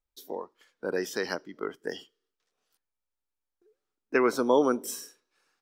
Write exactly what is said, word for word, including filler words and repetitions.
for that I say happy birthday. There was a moment